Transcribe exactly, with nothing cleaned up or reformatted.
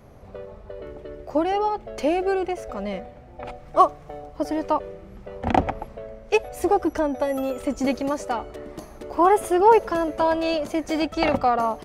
これはテーブルですかね。あ、外れた。え、すごく簡単に設置できました。これすごい簡単に設置できるから